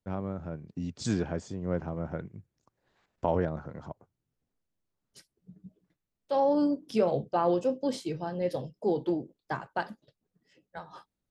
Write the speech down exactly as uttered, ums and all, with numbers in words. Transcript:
他们很一致，还是因为他们很保养得很好？都有吧，我就不喜欢那种过度打扮，然后